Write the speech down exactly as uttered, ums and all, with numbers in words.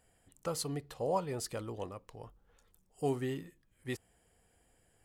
som Italien ska låna på. Och vi, vi